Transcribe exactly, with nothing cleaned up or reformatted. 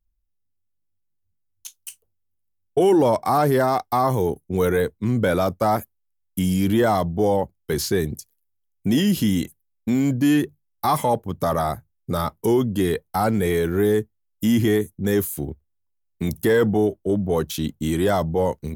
Ụlọ ahịa ahụ nwere mbelata iri abụọ pasentị n'ihi ndị ahọpụtara n'oge a na-ere ihe n'efu, nke bụ ụbọchị iri abụọ